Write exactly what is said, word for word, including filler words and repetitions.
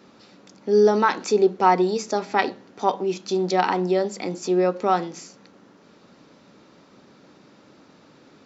Lemak Cili Padi Stir Fried Pork with Ginger Onions and Cereal Prawns